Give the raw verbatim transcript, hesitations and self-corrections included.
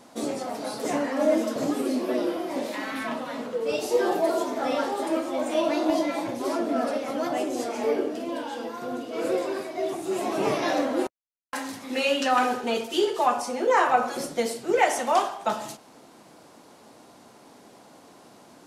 Meil on need tilgad siin üleval tõstes üles vaata